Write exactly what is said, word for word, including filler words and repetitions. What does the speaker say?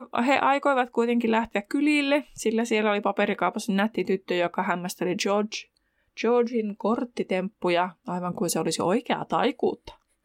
he aikoivat kuitenkin lähteä kylille, sillä siellä oli paperikaupassa nätti tyttö, joka hämmästeli George, Georgin korttitemppuja, aivan kuin se olisi oikeaa taikuutta.